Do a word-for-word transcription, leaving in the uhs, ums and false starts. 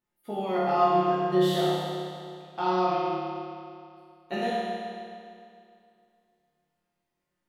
for um the show. Um, and then